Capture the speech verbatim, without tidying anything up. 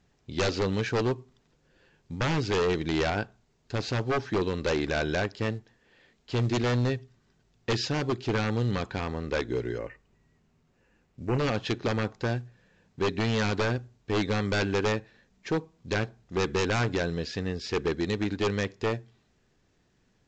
yazılmış olup, bazı evliya, tasavvuf yolunda ilerlerken, kendilerini eshab-ı kiramın makamında görüyor. Bunu açıklamakta ve dünyada peygamberlere çok dert ve bela gelmesinin sebebini bildirmekte